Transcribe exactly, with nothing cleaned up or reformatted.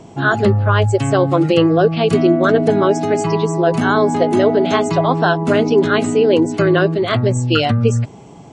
Heartland prides itself on being located in one of the most prestigious locales that Melbourne has to offer, granting high ceilings for an open atmosphere. This